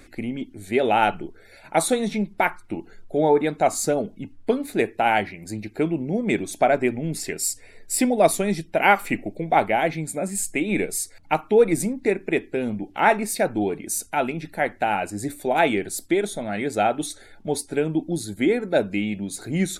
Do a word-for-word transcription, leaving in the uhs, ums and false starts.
crime velado. Ações de impacto, com a orientação e panfletagens indicando números para denúncias, simulações de tráfico com bagagens nas esteiras, atores interpretando aliciadores, além de cartazes e flyers personalizados mostrando os verdadeiros riscos